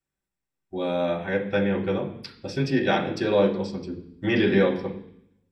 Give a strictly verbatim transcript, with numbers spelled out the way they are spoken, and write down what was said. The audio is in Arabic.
وحاجات تانية وكده. بس انت يعني انت ايه رايك اصلا؟ انت ميلي لايه اكتر؟